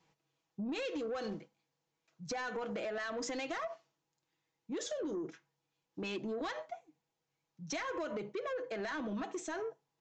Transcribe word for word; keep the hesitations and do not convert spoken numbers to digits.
meeɗi wonde jagorde e laamu Sénégal. Youssou Ndour meeɗi wonde jagorde pinal e laamu Macky Sall